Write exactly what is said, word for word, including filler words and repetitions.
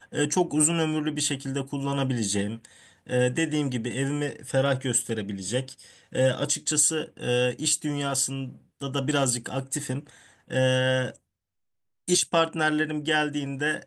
E, çok uzun ömürlü bir şekilde kullanabileceğim. e, dediğim gibi evimi ferah gösterebilecek. E, açıkçası e, iş dünyasında da birazcık aktifim. E, iş partnerlerim geldiğinde